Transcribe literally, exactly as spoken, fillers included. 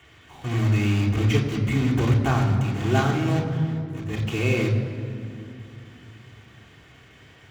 uno dei progetti più importanti dell'anno, perché